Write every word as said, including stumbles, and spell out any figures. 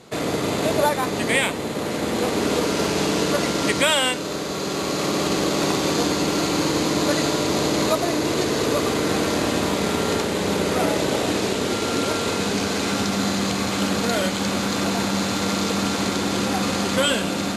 Quer ganhar? Ficando. Good.